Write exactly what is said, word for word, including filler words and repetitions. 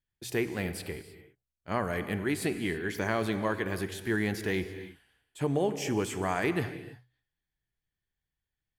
State landscape. All right, in recent years, the housing market has experienced a tumultuous ride.